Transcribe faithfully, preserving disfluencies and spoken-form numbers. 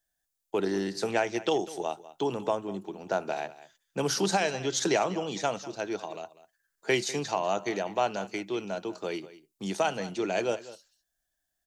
或者是增加一些豆腐啊，都能帮助你补充蛋白。那么蔬菜呢，你就吃两种以上的蔬菜最好了，可以清炒啊，可以凉拌呢、啊，可以炖呢、啊，都可以。米饭呢，你就来个